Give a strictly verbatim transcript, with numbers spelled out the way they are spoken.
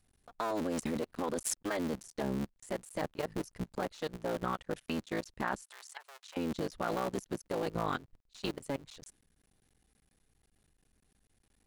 "Always heard it called a splendid stone," said Sepia, whose complexion, though not her features, passed through several changes while all this was going on. She was anxious.